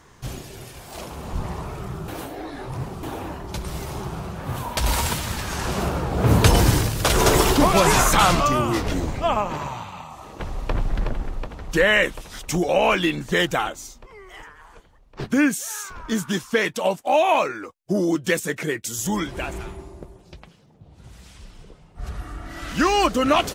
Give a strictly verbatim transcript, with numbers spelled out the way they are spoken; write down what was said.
Something with you. Death to all invaders. This is the fate of all who desecrate Zuldasa. You do not